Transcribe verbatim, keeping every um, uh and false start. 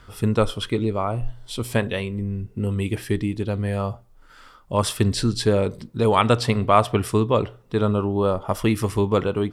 finde deres forskellige veje. Så fandt jeg egentlig noget mega fedt i det der med at også finde tid til at lave andre ting end bare at spille fodbold. Det der, når du har fri for fodbold, er du ikke